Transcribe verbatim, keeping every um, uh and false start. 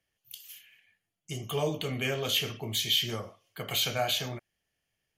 Inclou també la circumcisió, que passarà a ser una